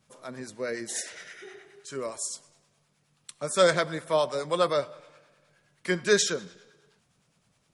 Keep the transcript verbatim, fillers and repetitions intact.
and his ways to us. And so, Heavenly Father, in whatever condition